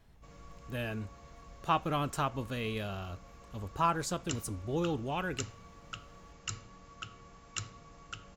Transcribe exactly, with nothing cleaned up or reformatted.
Then pop it on top of a uh, of a pot or something with some boiled water. Get